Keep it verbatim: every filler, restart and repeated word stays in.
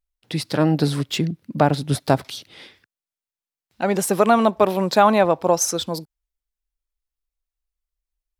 и странно да звучи, бар за доставки. Ами да се върнем на първоначалния въпрос всъщност.